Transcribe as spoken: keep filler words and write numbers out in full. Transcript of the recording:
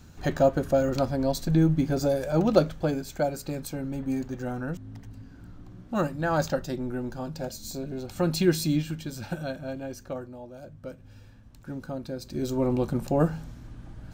pick up if there was nothing else to do, because I, I would like to play the Stratus Dancer and maybe the Drowners. Alright, now I start taking Grim Contests. So there's a Frontier Siege, which is a, a nice card and all that, but Grim Contest is what I'm looking for.